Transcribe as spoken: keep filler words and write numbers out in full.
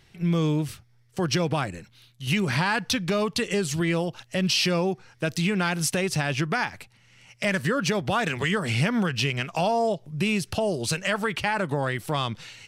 move for Joe Biden. You had to go to Israel and show that the United States has your back. And if you're Joe Biden, where you're hemorrhaging in all these polls in every category, from